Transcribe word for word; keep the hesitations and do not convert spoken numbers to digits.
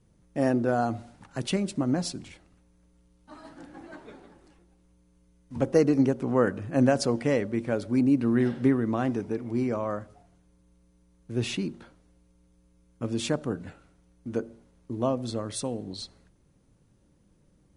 And uh, I changed my message. But they didn't get the word. And that's okay, because we need to re- be reminded that we are the sheep of the shepherd that loves our souls.